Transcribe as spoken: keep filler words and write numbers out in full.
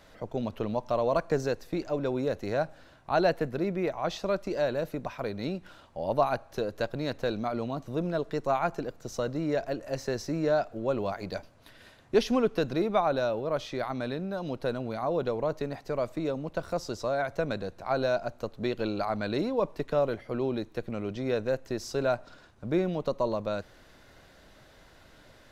الحكومة الموقرة وركزت في أولوياتها على تدريب عشرة آلاف بحريني، ووضعت تقنية المعلومات ضمن القطاعات الاقتصادية الأساسية والواعدة. يشمل التدريب على ورش عمل متنوعة ودورات احترافية متخصصة اعتمدت على التطبيق العملي وابتكار الحلول التكنولوجية ذات الصلة بمتطلبات